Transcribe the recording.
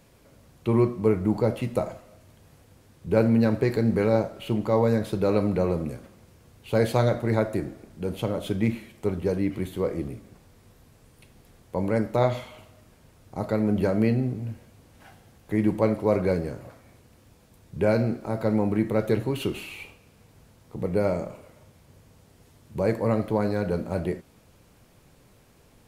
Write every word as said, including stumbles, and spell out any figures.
turut berduka cita dan menyampaikan bela sungkawa yang sedalam-dalamnya. Saya sangat prihatin dan sangat sedih terjadi peristiwa ini. Pemerintah akan menjamin kehidupan keluarganya dan akan memberi perhatian khusus kepada baik orang tuanya dan adik.